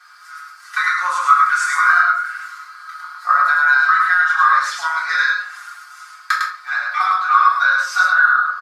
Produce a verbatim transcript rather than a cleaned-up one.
Take a closer look and just see what happened. Alright, there it is. Right here is where I swung and hit it. And it popped it off that center